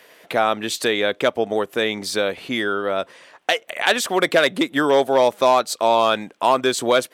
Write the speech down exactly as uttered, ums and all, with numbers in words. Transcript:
Com. Just a, a couple more things uh, here. Uh, I, I just want to kind of get your overall thoughts on on this West